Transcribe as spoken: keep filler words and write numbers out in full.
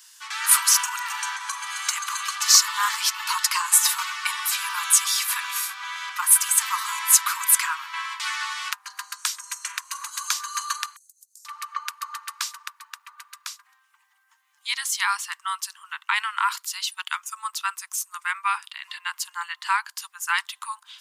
Fußnoten. Der politische Nachrichtenpodcast von M vierundneunzig Komma fünf. Was diese Woche zu kurz kam. Jedes Jahr seit neunzehnhunderteinundachtzig wird am fünfundzwanzigsten November der Internationale Tag zur Beseitigung